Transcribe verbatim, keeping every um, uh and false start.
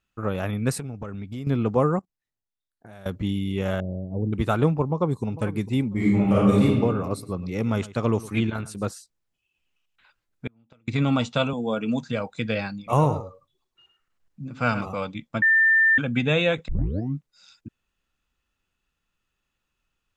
يعني الناس المبرمجين اللي بره، آه، بي آه، او اللي بيتعلموا برمجه بيكونوا مترجتين بيكونوا مترجتين بره اصلا، يا اما يشتغلوا فريلانس بس. متارجتين ان هم يشتغلوا ريموتلي او كده يعني. اه. فاهمك. اه دي البدايه